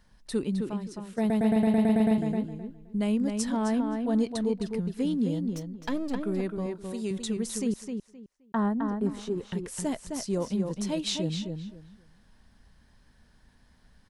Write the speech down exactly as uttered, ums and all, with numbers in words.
To invite a friend, name a time when it will be convenient and agreeable for you to receive, and if she accepts your invitation,